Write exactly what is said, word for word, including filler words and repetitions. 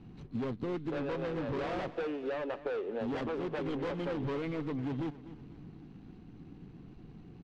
Γι' αυτό την επόμενη φορά, γι' αυτό την επόμενη φορά να τον ψηφίσετε.